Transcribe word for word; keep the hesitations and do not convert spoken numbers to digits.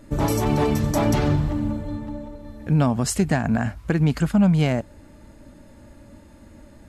Novosti dana. Pred mikrofonom je